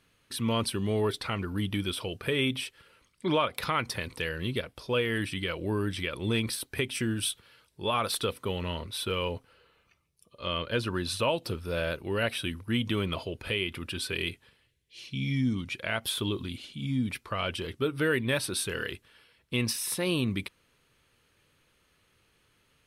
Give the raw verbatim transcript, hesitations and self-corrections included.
Six months or more, it's time to redo this whole page. There's a lot of content there. You got players, you got words, you got links, pictures, a lot of stuff going on. So uh, as a result of that, we're actually redoing the whole page, which is a huge, absolutely huge project, but very necessary. Insane because